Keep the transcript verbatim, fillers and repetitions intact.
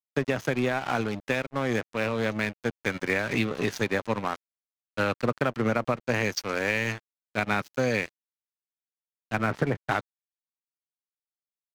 ya sería a lo interno y después obviamente tendría y, y sería formal. Pero creo que la primera parte es eso, es ganarse, ganarse el estatus.